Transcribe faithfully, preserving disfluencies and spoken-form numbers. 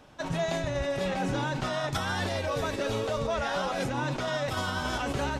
Asante, asante, maneno matendo kora. Asante, asante.